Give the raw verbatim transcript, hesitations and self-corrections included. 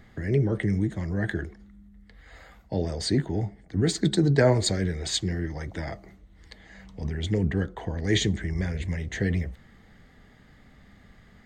or any marketing week on record. All else equal, the risk is to the downside in a scenario like that. While there is no direct correlation between managed money trading